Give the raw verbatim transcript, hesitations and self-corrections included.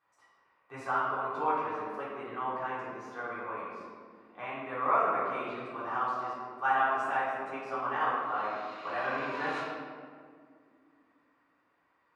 This ongoing torture is inflicted in all kinds of disturbing ways. And there are other occasions where the house just flat out decides to take someone out by whatever means necessary.